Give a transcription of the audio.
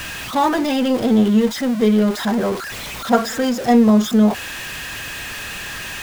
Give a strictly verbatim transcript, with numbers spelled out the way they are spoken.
culminating in a YouTube video titled Huxley's Emotional